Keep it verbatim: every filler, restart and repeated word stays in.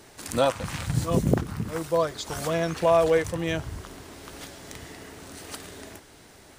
Nothing. Nothing. No bites. The wind fly away from you.